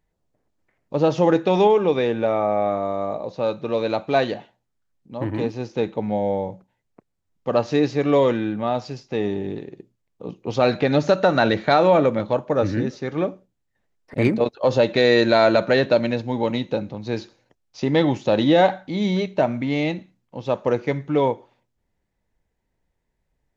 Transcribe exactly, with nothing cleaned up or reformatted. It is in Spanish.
O sea, sobre todo lo de la, o sea, de lo de la playa, ¿no? Que Ujú. es este como, por así decirlo, el más este, o, o sea, el que no está tan alejado, a lo mejor, por así Ujú. decirlo. Sí. Entonces, o sea, y que la, la playa también es muy bonita, entonces sí me gustaría. Y también, o sea, por ejemplo,